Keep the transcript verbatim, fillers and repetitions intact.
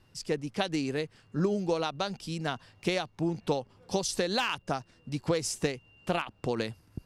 rischia di cadere lungo la banchina che è appunto costellata di queste trappole.